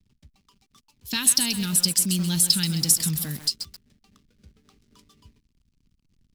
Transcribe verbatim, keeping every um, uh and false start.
Fast diagnostics mean less time and discomfort.